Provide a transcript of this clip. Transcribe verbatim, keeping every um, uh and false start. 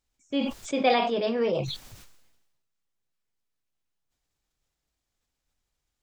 si, si te la quieres ver.